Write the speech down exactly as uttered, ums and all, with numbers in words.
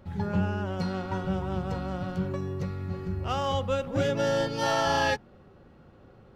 cry. Oh, but women like